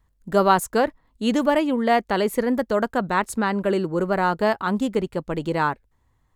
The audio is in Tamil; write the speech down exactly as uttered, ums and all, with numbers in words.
கவாஸ்கர் இதுவரையுள்ள தலைசிறந்த தொடக்க பேட்ஸ்மேன்களில் ஒருவராக அங்கீகரிக்கப்படுகிறார்.